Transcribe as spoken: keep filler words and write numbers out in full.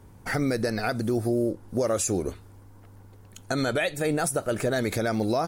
محمدا عبده ورسوله. أما بعد، فإن أصدق الكلام كلام الله،